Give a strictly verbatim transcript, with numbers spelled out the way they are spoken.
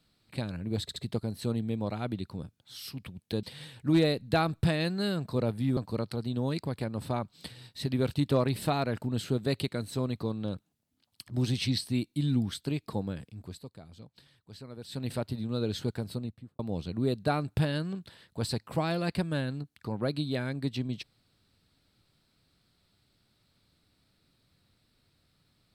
Lui ha scritto canzoni memorabili come su tutte. Lui è Dan Penn, ancora vivo, ancora tra di noi. Qualche anno fa si è divertito a rifare alcune sue vecchie canzoni con musicisti illustri, come in questo caso. Questa è una versione infatti di una delle sue canzoni più famose. Lui è Dan Penn, questa è Cry Like a Man con Reggie Young e Jimmy Jones.